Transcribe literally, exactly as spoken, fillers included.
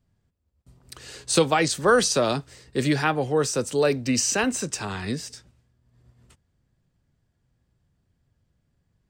So vice versa, if you have a horse that's leg desensitized,